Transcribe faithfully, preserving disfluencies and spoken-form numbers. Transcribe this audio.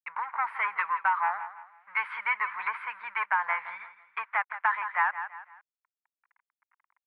bons conseils de vos parents, décidez de vous laisser guider par la vie, étape par étape.